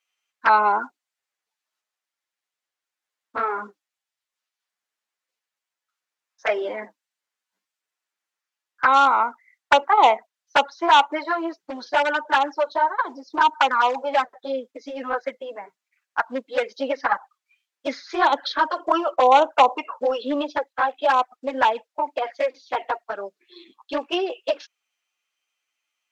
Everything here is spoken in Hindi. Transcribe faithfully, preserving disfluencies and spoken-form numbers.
हाँ, हाँ। हाँ। सही है। हाँ, पता है, सबसे आपने जो ये दूसरा वाला प्लान सोचा ना जिसमें आप पढ़ाओगे जाके किसी यूनिवर्सिटी में अपनी पीएचडी के साथ, इससे अच्छा तो कोई और टॉपिक हो ही नहीं सकता कि आप अपने लाइफ को कैसे सेटअप करो। क्योंकि एक